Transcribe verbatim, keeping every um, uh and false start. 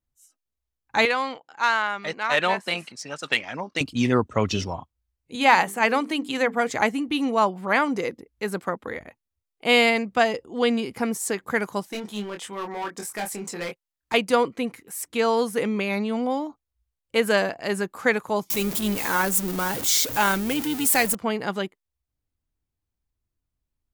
I don't, um, I, not I don't necess- think, see, that's the thing. I don't think either approach is wrong. Yes, I don't think either approach. I think being well-rounded is appropriate. And, but when it comes to critical thinking, which we're more discussing today, I don't think skills and manual is a, is a critical thinking as much. Um, maybe besides the point of like,